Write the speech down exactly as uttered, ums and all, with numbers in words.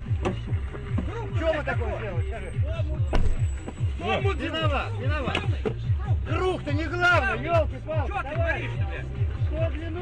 Что мы такое сделали, скажи? Виноват, виноват. Круг-то не главное, елки-палки. Что ты говоришь тебе?